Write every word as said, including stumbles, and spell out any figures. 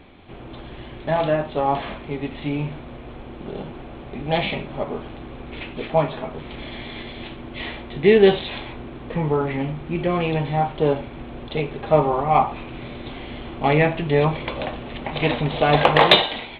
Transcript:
Now that's off, you can see the ignition cover, the points cover. To do this conversion, you don't even have to take the cover off. All you have to do is get some side plates